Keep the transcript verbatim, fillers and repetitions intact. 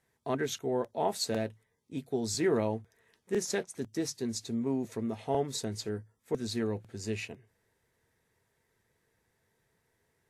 underscore offset equals zero, this sets the distance to move from the home sensor for the zero position.